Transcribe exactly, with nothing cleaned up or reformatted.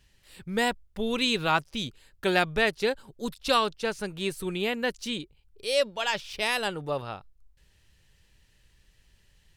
में पूरी राती क्लबै च उच्चा-उच्चा संगीत सुनियै नच्ची। एह् बड़ा शैल अनुभव हा।